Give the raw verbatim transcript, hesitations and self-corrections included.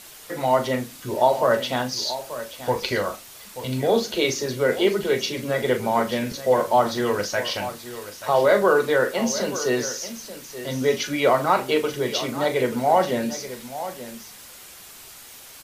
margin to offer a chance for cure. In most cases, we are able to achieve negative margins or R zero resection. However, there are instances in which we are not able to achieve negative margins